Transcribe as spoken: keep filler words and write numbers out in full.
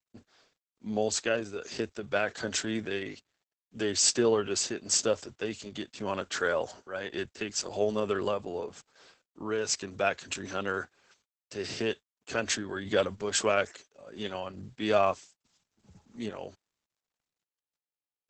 most guys that hit the backcountry, they they still are just hitting stuff that they can get to on a trail, right? It takes a whole nother level of risk and backcountry hunter to hit country where you got to bushwhack, uh, you know, and be off, you know,